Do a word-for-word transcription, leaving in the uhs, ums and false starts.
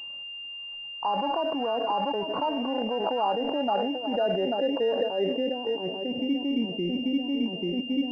Abokatuak Estrasburgoko arete nagusiera jotzeko aukera atsegitu dute.